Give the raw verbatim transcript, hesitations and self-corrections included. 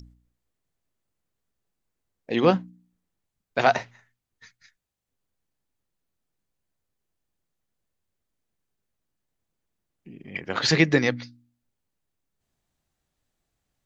ايوه. اتفق. ده رخيصه جدا يا ابني.